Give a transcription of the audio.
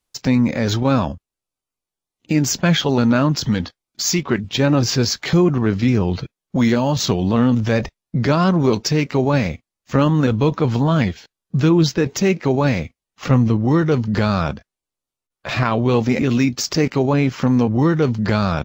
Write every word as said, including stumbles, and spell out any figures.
thing as well. In special announcement, Secret Genesis Code revealed, we also learned that God will take away from the Book of Life those that take away from the Word of God. How will the elites take away from the Word of God?